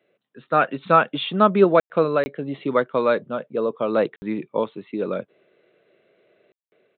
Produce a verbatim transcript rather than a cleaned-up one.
It's not. It's not. It should not be a white color light because you see white color light, not yellow color light because you also see a light.